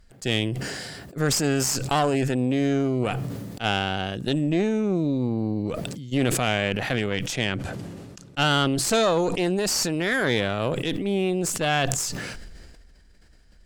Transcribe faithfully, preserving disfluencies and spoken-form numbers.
versus Ali, the new, uh, the new unified heavyweight champ. Um, so in this scenario, it means that